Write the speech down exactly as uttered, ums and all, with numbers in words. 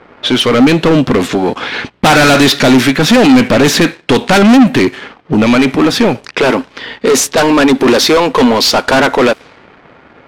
asesoramiento a un prófugo para la descalificación me parece totalmente una manipulación. Claro, es tan manipulación como sacar a colación